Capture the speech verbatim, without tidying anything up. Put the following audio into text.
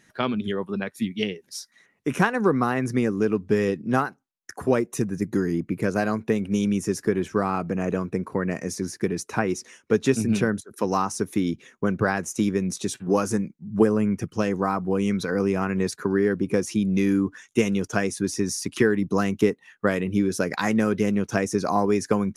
coming here over the next few games. It kind of reminds me a little bit, not quite to the degree, because I don't think Nimi's as good as Rob, and I don't think Kornet is as good as Tice, but just mm-hmm. in terms of philosophy, when Brad Stevens just wasn't willing to play Rob Williams early on in his career because he knew Daniel Tice was his security blanket, right? And he was like, I know Daniel Tice is always going